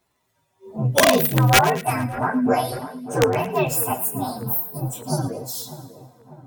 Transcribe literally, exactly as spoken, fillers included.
There is more than one way to render such names into English.